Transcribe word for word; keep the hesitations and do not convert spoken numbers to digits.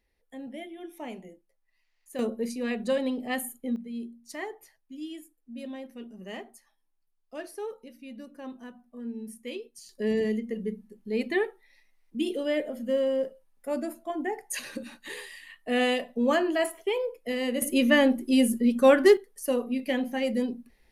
and there you'll find it. So if you are joining us in the chat, please be mindful of that. Also, if you do come up on stage a little bit later, be aware of the code of conduct. uh, one last thing, uh, this event is recorded, so you can find it,